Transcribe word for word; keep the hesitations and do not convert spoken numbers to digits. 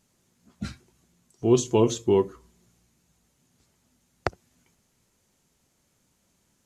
Wo ist Wolfsburg?